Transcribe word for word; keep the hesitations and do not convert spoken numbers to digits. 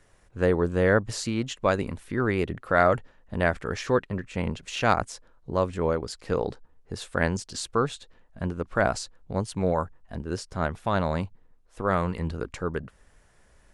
They were there besieged by the infuriated crowd, and after a short interchange of shots, Lovejoy was killed. His friends dispersed, and the press, once more, and this time finally, thrown into the turbid